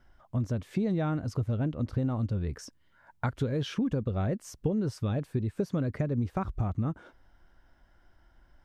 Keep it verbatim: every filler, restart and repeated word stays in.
und seit vielen Jahren als Referent und Trainer unterwegs. Aktuell schult er bereits bundesweit für die FISMAN Academy Fachpartner